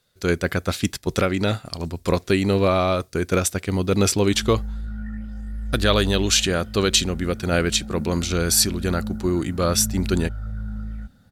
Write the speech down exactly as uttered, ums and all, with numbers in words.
To je taká tá fit potravina, alebo proteínová, to je teraz také moderné slovíčko. A ďalej nelúštia, to väčšinou býva ten najväčší problém, že si ľudia nakupujú iba s týmto ne...